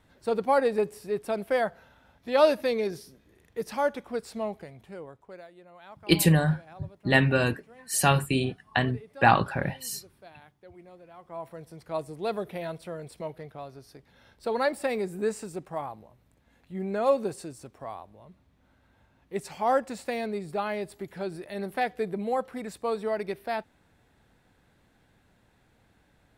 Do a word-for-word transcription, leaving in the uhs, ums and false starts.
So the part is it's, it's unfair. The other thing is it's hard to quit smoking too, or quit, you know, alcohol. Ituna, Lemberg, Southey, and Balcarres. That we know that alcohol, for instance, causes liver cancer and smoking causes. So what I'm saying is this is a problem. You know this is a problem. It's hard to stay on these diets because, and in fact, the, the more predisposed you are to get fat,